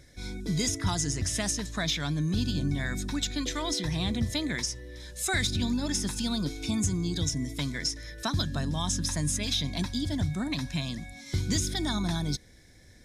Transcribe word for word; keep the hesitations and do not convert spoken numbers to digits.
This causes excessive pressure on the median nerve, which controls your hand and fingers. First, you'll notice a feeling of pins and needles in the fingers, followed by loss of sensation and even a burning pain. This phenomenon is